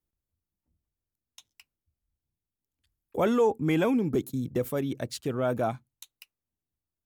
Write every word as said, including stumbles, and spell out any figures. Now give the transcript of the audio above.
Ƙwallo mai launin baƙi da fari a cikin raga.